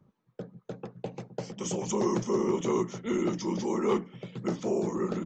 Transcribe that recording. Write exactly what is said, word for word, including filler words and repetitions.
The sunset faded into twilight before it